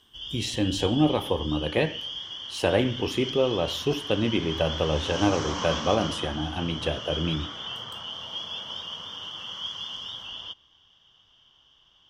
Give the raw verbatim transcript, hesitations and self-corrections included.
I sense una reforma d'aquest, serà impossible la sostenibilitat de la Generalitat Valenciana a mitjà termini.